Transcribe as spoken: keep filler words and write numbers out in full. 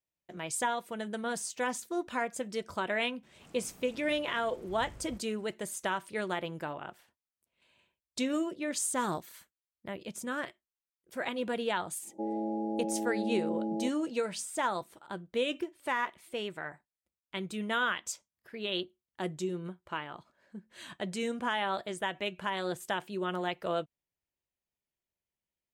myself, one of the most stressful parts of decluttering is figuring out what to do with the stuff you're letting go of. Do yourself. Now, it's not for anybody else. It's for you. Do yourself a big fat favor and do not create a doom pile. A doom pile is that big pile of stuff you want to let go of